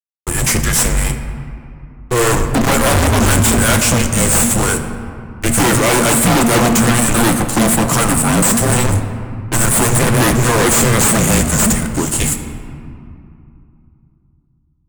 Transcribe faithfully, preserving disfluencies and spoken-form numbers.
introducing me. Or my honorable mention actually is Flip, because I, I feel like I would turn it into like a playful kind of roof thing, and then Flip's gonna be like, no, I seriously hate this dude, like he's